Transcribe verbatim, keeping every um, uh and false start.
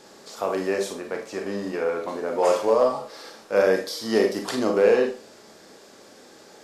travaillait sur des bactéries dans des laboratoires, qui a été prix Nobel.